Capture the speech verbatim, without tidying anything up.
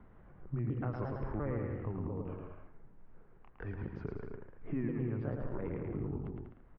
Me as I pray, O Lord. David said, Hear me as I pray, O Lord.